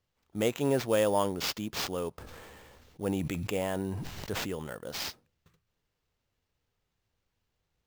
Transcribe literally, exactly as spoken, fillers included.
making his way along the steep slope when he began to feel nervous.